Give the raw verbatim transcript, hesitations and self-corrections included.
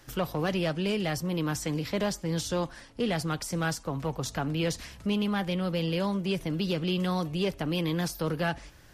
Flojo variable, las mínimas en ligero ascenso y las máximas con pocos cambios. Mínima de nueve en León, diez en Villablino, diez también en Astorga